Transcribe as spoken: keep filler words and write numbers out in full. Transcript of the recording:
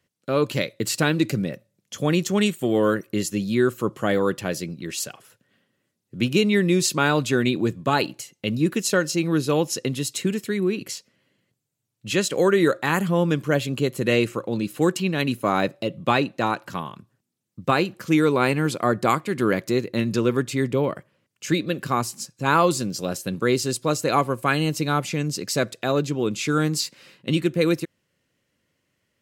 Okay, it's time to commit. twenty twenty-four is the year for prioritizing yourself. Begin your new smile journey with Byte, and you could start seeing results in just two to three weeks. Just order your at-home impression kit today for only fourteen ninety-five at byte dot com. Byte clear liners are doctor-directed and delivered to your door. Treatment costs thousands less than braces, plus they offer financing options, accept eligible insurance, and you could pay with your